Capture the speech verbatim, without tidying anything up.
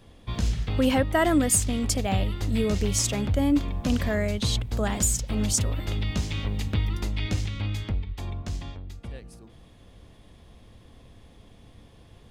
We hope that in listening today, you will be strengthened, encouraged, blessed, and restored.